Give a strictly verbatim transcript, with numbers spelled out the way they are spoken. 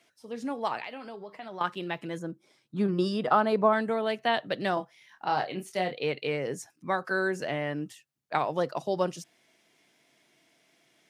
So there's no lock. I don't know what kind of locking mechanism you need on a barn door like that, but no. Uh, instead, it is markers and uh, like a whole bunch of